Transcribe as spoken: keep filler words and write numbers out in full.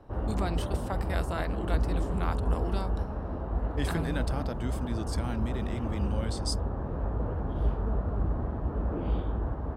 über einen Schriftverkehr sein oder ein Telefonat oder oder. Ich ähm, finde in der Tat, da dürfen die sozialen Medien irgendwie ein neues